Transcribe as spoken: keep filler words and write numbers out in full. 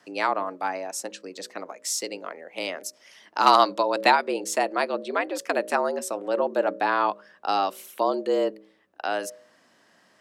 out on by essentially just kind of like sitting on your hands. Um, but with that being said, Michael, do you mind just kind of telling us a little bit about uh, Funded? Uh,